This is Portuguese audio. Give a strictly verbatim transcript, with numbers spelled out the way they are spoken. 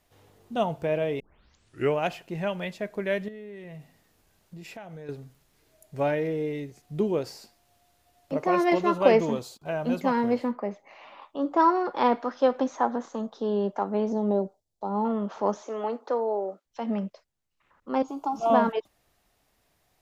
Não, pera aí. Eu acho que realmente é colher de, de chá mesmo. Vai duas. Pra Então é a quase mesma todas vai coisa. duas. É a Então mesma é a coisa. mesma coisa. Então, é porque eu pensava assim que talvez o meu pão fosse muito fermento. Mas então se vai a Não, mesma.